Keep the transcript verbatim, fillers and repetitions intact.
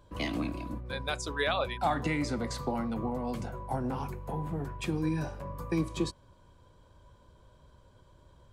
Can't wing him. And that's a reality. Our days of exploring the world are not over, Julia. They've just